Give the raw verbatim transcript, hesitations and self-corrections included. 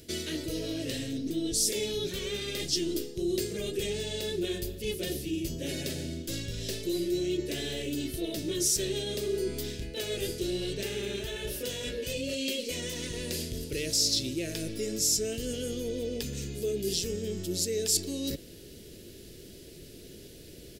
Agora no seu rádio, o programa Viva a Vida, com muita informação para toda a família. Preste atenção, vamos juntos escutar.